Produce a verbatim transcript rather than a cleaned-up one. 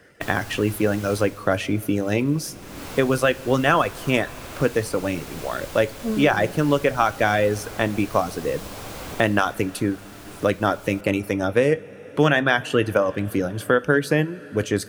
actually feeling those like crushy feelings, it was like, well, now I can't put this away anymore. Like, mm-hmm. yeah, I can look at hot guys and be closeted and not think too, like not think anything of it. But when I'm actually developing feelings for a person, which is